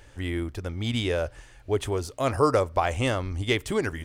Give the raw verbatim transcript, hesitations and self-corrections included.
interview to the media, which was unheard of by him. He gave two interviews